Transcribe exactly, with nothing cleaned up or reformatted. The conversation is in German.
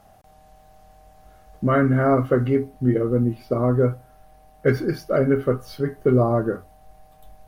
Mein Herr vergebt mir, wenn ich sage, es ist eine verzwickte Lage.